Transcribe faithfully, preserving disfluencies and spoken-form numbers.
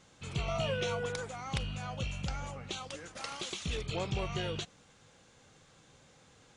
One more bill.